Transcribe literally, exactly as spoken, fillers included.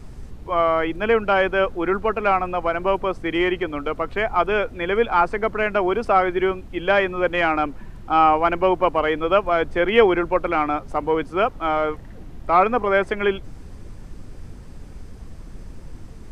ഇന്നലെ ഉണ്ടായത് ഉരുൾപൊട്ടലാണെന്ന് വനംവകുപ്പ് സ്ഥിരീകരിക്കുന്നുണ്ട്. പക്ഷേ അത് നിലവിൽ ആശങ്കപ്പെടേണ്ട ഒരു സാഹചര്യവും ഇല്ല എന്ന് തന്നെയാണ് വനംവകുപ്പ് പറയുന്നത്. ചെറിയ ഉരുൾപൊട്ടലാണ് സംഭവിച്ചത്. താഴ്ന്ന പ്രദേശങ്ങളിൽ